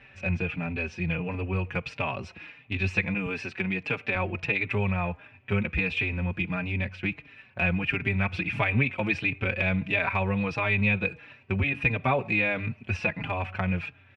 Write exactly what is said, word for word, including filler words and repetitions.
Enzo Fernandez, you know, one of the World Cup stars. You're just thinking, oh, this is going to be a tough day out. We'll take a draw now, go into P S G, and then we'll beat Man U next week, um, which would have been an absolutely fine week, obviously. But um, yeah, how wrong was I? And yeah, the the weird thing about the um, the second half kind of